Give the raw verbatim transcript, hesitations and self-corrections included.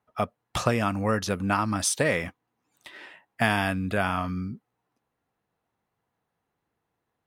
a play on words of namaste. And um,